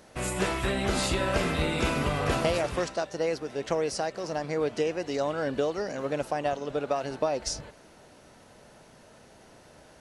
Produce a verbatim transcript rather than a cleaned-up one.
Hey, our first stop today is with Victoria Cycles, and I'm here with David, the owner and builder, and we're going to find out a little bit about his bikes.